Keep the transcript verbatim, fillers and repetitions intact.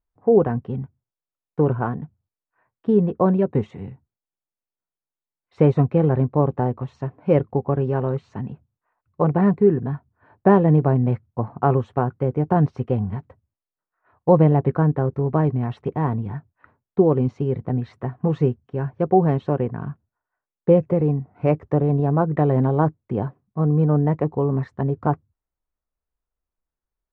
Huudankin. Turhaan. Kiinni on ja pysyy. Seison kellarin portaikossa, herkkukori jaloissani. On vähän kylmä. Päälläni vain mekko, alusvaatteet ja tanssikengät. Oven läpi kantautuu vaimeasti ääniä. Tuolin siirtämistä, musiikkia ja puheen sorinaa. Peterin, Hektorin ja Magdalena lattia on minun näkökulmastani katto.